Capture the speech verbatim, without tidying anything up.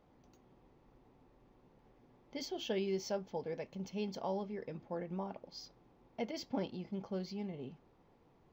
This will show you the subfolder that contains all of your imported models. At this point, you can close Unity.